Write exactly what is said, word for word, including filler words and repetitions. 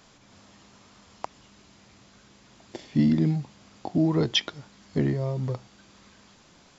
фильм курочка ряба